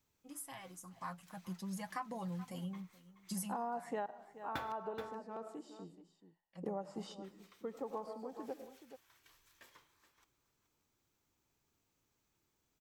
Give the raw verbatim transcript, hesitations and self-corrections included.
Minissérie, são quatro capítulos e acabou, não tem Ah, desenrolar. se a, a adolescência eu assisti. É Eu bom. assisti. Porque eu gosto muito da,